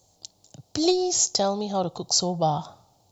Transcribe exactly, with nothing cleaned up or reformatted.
Please tell me how to cook soba.